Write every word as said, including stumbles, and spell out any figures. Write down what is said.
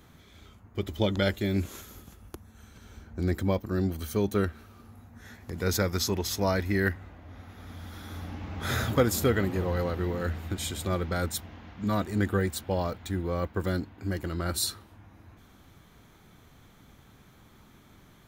put the plug back in, and then come up and remove the filter. It does have this little slide here, but it's still going to get oil everywhere. It's just not a bad, not in a great spot to uh, prevent making a mess.